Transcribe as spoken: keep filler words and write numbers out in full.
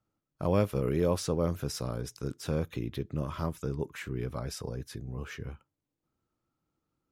However, he also emphasized that Turkey did not have the luxury of isolating Russia.